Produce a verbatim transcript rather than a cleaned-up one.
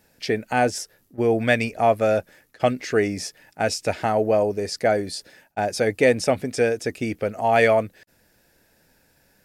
as will many other countries, as to how well this goes. Uh, so again, something to, to keep an eye on.